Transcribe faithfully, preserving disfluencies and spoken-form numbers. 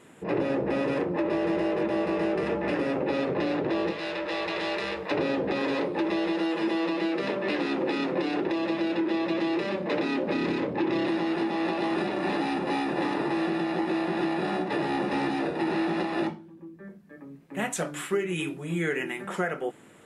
That's a pretty weird and incredible